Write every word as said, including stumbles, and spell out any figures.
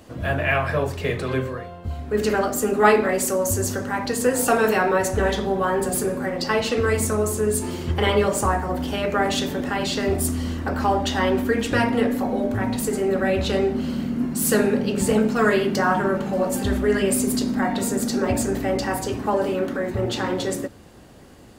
and our healthcare delivery. We've developed some great resources for practices. Some of our most notable ones are some accreditation resources, an annual cycle of care brochure for patients, a cold chain fridge magnet for all practices in the region, some exemplary data reports that have really assisted practices to make some fantastic quality improvement changes.